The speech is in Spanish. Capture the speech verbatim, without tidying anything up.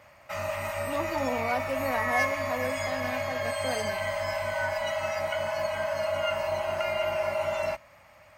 No joda, que me vas a dejar vuelta nada para el resto del mes.